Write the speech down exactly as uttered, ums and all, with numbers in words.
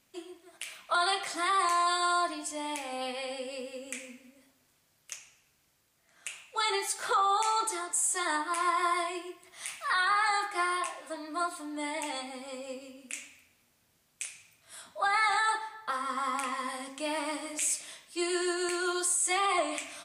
On a cloudy day, when it's cold outside, I've got the month of May. Well, I guess you say